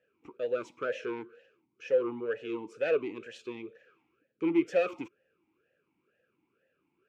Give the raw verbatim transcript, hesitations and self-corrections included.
less pressure, shoulder more healed. So that'll be interesting. Going to be tough to